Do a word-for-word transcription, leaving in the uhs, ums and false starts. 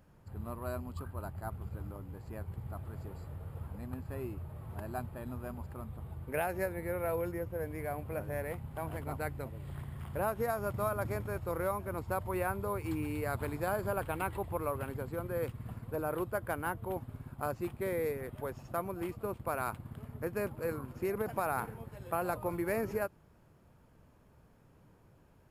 Que no ruedan mucho por acá porque el desierto está precioso. Anímense y adelante, ahí nos vemos pronto. Gracias, mi querido Raúl, Dios te bendiga, un placer, ¿eh? Estamos en contacto. Gracias a toda la gente de Torreón que nos está apoyando y a felicidades a la Canaco por la organización de, de la ruta Canaco. Así que pues estamos listos para, este el, sirve para, para la convivencia.